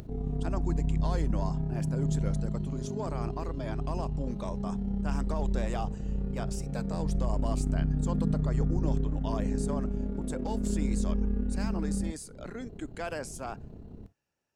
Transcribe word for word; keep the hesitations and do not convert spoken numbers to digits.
Hän on kuitenkin ainoa näistä yksilöistä, joka tuli suoraan armeijan alapunkalta tähän kauteen ja, ja sitä taustaa vasten. Se on totta kai jo unohtunut aihe, se on, mutta se off-season, sehän oli siis rynkky kädessä